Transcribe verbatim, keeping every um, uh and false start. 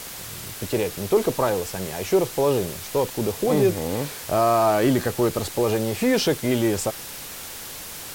потерять не только правила сами, а еще расположение, что откуда ходит, угу. а, или какое-то расположение фишек, или